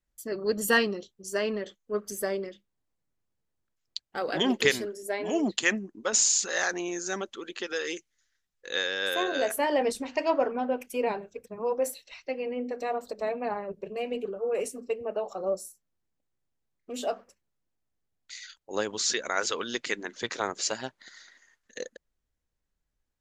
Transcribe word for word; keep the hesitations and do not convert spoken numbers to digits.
وديزاينر ديزاينر ويب ديزاينر او ابلكيشن ممكن ديزاينر. ممكن بس يعني زي ما تقولي كده ايه. سهلة آه سهلة، مش محتاجة برمجة كتير على فكرة، هو بس بتحتاج ان انت تعرف تتعامل على البرنامج اللي هو اسمه فيجما ده وخلاص، مش اكتر. والله بصي انا عايز اقول لك ان الفكره نفسها